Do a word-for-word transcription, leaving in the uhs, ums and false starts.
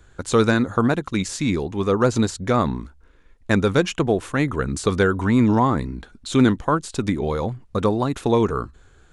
are then hermetically sealed with a resinous gum, and the vegetable fragrance of their green rind soon imparts to the oil a delightful odor.